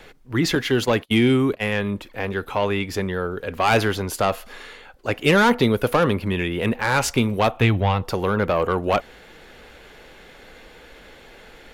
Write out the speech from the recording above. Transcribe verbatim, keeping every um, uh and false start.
researchers like you and and your colleagues and your advisors and stuff, like interacting with the farming community and asking what they want to learn about or what